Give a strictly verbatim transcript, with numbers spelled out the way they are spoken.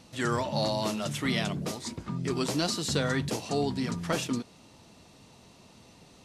On uh, three animals, it was necessary to hold the impression